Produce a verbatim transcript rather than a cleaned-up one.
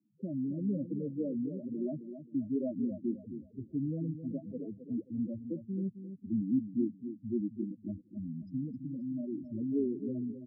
Semuanya kemudiannya adalah hiburan itu. Kesemuanya tidak berarti anda seperti di YouTube begitu. Sangat-sangat menarik. Saya yang